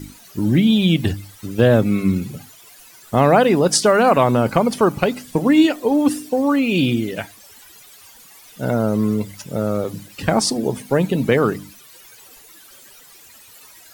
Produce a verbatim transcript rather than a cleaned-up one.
read them. Alrighty, let's start out on uh, comments for Pike three oh three. Um, uh, Castle of Frankenberry.